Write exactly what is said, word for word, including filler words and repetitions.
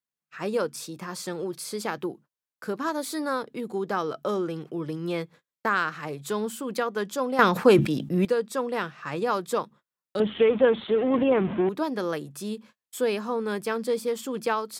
还有其他生物吃下肚。可怕的是呢，预估到了二零五零年，大海中塑胶的重量会比鱼的重量还要重，而随着食物链不断的累积，最后呢，将这些塑胶